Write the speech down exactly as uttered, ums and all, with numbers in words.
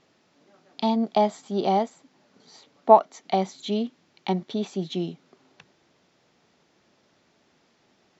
N S C S Sport S G and P C G